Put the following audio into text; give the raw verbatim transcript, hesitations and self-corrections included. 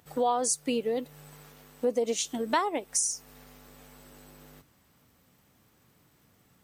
Quoz period with additional barracks.